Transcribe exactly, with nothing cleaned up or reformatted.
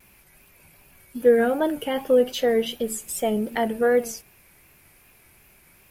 The Roman Catholic church is Saint Edward's.